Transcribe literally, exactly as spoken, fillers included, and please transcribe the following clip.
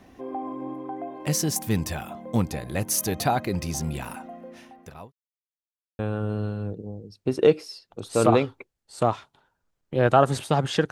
Es ist Winter und der letzte Tag in diesem Jahr. Drau سبيس اكس صح. ستارلينك. صح. يعني تعرف اسم صاحب الشركة؟